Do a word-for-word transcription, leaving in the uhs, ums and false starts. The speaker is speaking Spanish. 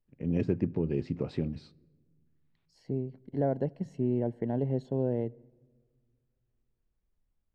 en ese tipo de situaciones. Sí, y la verdad es que sí, al final es eso de